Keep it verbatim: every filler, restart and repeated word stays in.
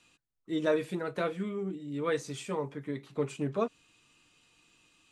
Et il avait fait une interview, il- ouais, c'est chiant un peu que- qu'il continue pas.